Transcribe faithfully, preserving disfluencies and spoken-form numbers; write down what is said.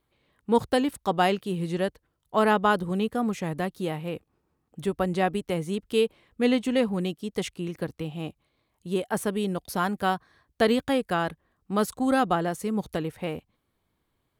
مختلف قبائل کی ہجرت اور آباد ہونے کا مشاہدہ کیا ہے جو پنجابی تہذیب کے ملے جلے ہونے کی تشکیل کرتے ہیں یہ عصبی نقصان کا طریقہ کار مذکورہ بالا سے مختلف ہے ۔